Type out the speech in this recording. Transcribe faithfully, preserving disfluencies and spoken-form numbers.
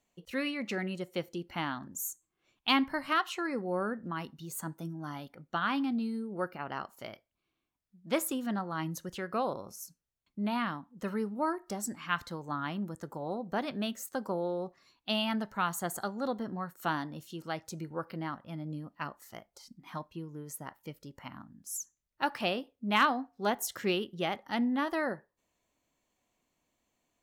through your journey to fifty pounds. And perhaps your reward might be something like buying a new workout outfit. This even aligns with your goals. Now, the reward doesn't have to align with the goal, but it makes the goal and the process a little bit more fun if you'd like to be working out in a new outfit and help you lose that fifty pounds. Okay, now let's create yet another